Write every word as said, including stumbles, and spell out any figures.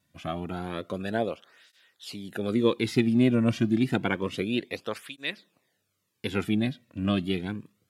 ahora condenados, si, como digo, ese dinero no se utiliza para conseguir estos fines, esos fines no llegan